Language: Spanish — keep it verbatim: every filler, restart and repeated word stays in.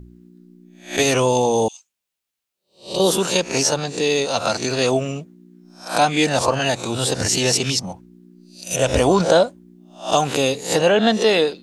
Pero todo surge precisamente a partir de un cambio en la forma en la que uno se percibe a sí mismo. La pregunta, aunque generalmente